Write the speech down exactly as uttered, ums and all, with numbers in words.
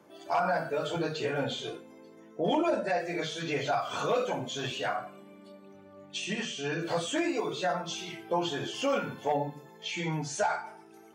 阿难得出的结论是，无论在这个世界上何种之香，其实它虽有香气，都是顺风熏散。